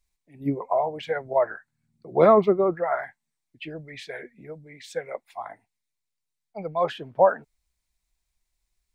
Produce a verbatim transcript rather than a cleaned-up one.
and you will always have water. The wells will go dry, but you'll be set, you'll be set up fine. And the most important